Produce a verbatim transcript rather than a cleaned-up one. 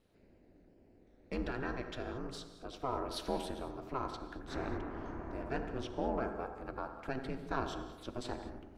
In dynamic terms, as far as forces on the flask are concerned, the event was all over in about twenty thousandths of a second.